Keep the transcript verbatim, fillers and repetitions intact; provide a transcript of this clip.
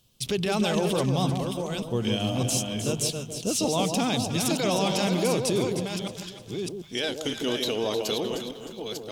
He's been down there over a month. Yeah, that's, that's, that's, that's a long time. He's still got a long time to go, too. Yeah, it could go till October.